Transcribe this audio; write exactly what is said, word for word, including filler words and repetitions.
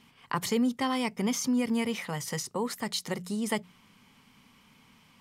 a přemítala, jak nesmírně rychle se spousta čtvrtí za